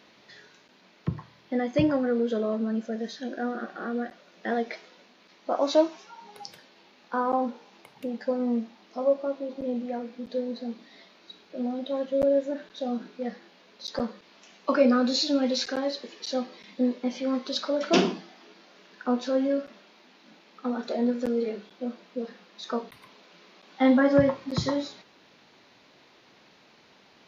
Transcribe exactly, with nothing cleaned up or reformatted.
And I think I'm gonna lose a lot of money for this. I, I, I might, I like, but also, I'll be going other properties. Maybe I'll be doing some montage or whatever. So yeah, let's go. Okay, now this is my disguise. So, and if you want this color code, I'll tell you um, at the end of the video. So yeah, let's go. And by the way, this is